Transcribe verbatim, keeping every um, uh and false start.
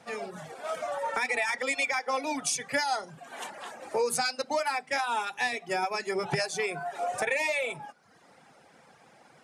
Anche la clinica Colucci, usando buona ca, eh, voglio per piacere. Tre.